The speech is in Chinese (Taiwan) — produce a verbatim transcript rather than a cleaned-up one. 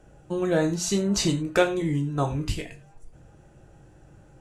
农人辛勤耕耘农田。